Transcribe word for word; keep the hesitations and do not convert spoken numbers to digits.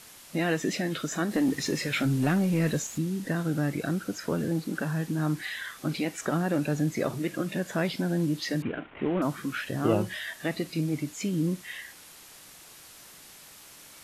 Ja, das ist ja interessant, denn es ist ja schon lange her, dass Sie darüber die Antrittsvorlesung gehalten haben. Und jetzt gerade, und da sind Sie auch Mitunterzeichnerin, gibt es ja die Aktion auch vom Stern, ja. Rettet die Medizin.